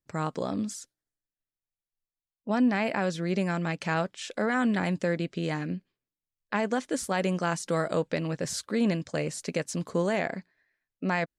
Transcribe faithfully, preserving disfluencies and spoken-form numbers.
problems. One night I was reading on my couch around nine thirty p.m. I had left the sliding glass door open with a screen in place to get some cool air. My